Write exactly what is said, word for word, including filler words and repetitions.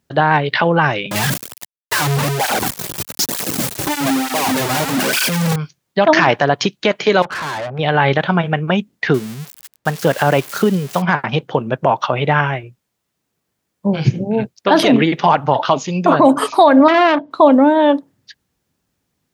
ได้เท่าไหร่เงี้ยทำเป็นแบบบอกเลยว่ายอดขายแต่ละทิกเก็ตที่เราขายมีอะไรแล้วทำไมมันไม่ถึงมันเกิดอะไรขึ้นต้องหาเหตุผลไปบอกเขาให้ได้ต้องเขียนรีพอร์ตบอกเขาสิ้นเดือนโหดมากโหดมาก